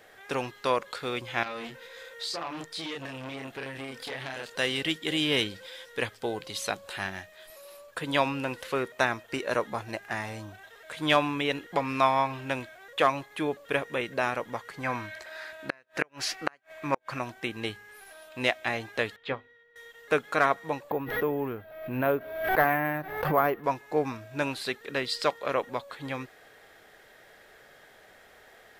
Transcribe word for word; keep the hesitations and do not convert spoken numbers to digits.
trùng tột khơi hài xóm chia nâng miền Peri che hà tây rít riê bè bồ thì sát thà khơi nhom nâng phơi tam pị rọc bọt nè anh khơi nhom miền bom non nâng chong chua bè bầy đa rọc bọt nhom đã trùng đạch một khung tì nì nè anh tới cho từ crab bằng cung tu nơi cá thoai bằng cung nâng xịt đầy sọc rọc bọt nhom